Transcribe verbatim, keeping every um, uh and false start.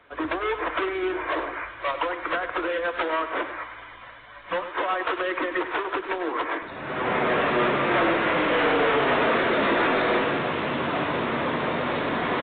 Remove please. Uh, going back to the airport. Don't try to make any stupid moves.